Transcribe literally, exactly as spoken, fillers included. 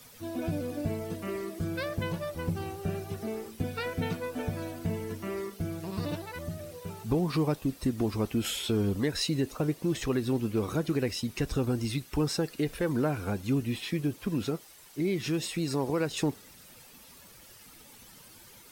Bonjour à toutes et bonjour à tous, merci d'être avec nous sur les ondes de Radio Galaxie quatre-vingt-dix-huit point cinq F M, la radio du sud toulousain, et je suis en relation